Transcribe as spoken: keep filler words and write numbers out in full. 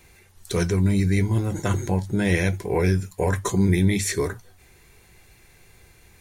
Doeddwn i ddim yn adnabod neb oedd o'r cwmni neithiwr.